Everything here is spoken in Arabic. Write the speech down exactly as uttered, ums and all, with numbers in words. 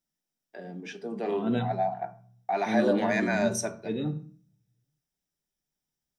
آآ مش هتفضل أنا على على أنا حالة معيّنة لاعب ثابتة. كده